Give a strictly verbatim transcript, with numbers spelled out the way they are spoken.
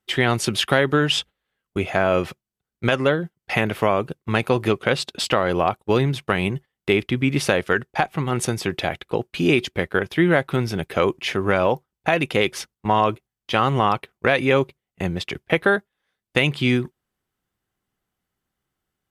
Patreon subscribers, we have Medler, Pandafrog, Michael Gilchrist, Starrylock, Williams Brain, Dave to be Deciphered, Pat from Uncensored Tactical, P H Picker, Three Raccoons in a Coat, Sherelle, Patty Cakes, Mog, John Locke, Rat Yoke, and Mister Picker. Thank you